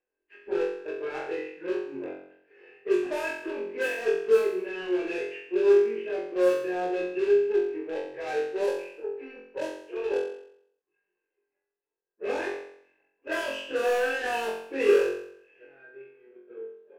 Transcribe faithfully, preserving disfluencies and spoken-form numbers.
about this drug nut. If I could get a gun now and explode you, I'd go down and do fucking what guy what's fucking fucked up. Right? That's the way I feel.